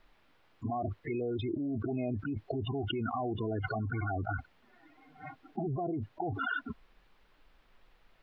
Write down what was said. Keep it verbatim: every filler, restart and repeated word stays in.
Martti löysi uupuneen pikkutrukin autoletkan perältä. Varikko,